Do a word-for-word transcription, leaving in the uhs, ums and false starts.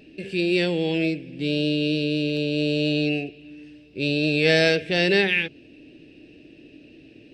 يوم الدين إياك نعبد